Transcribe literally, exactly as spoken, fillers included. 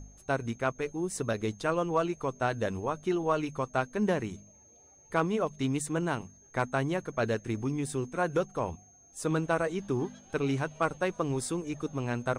daftar di K P U sebagai calon wali kota dan wakil wali kota Kendari. Kami optimis menang, katanya kepada tribun news ultra dot com. Sementara itu, terlihat partai pengusung ikut mengantar